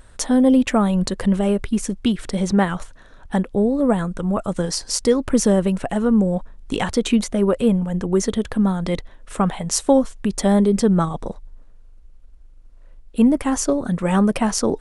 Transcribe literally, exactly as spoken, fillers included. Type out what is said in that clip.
eternally trying to convey a piece of beef to his mouth, and all around them were others, still preserving for evermore the attitudes they were in when the wizard had commanded, "From henceforth be turned into marble." In the castle and round the castle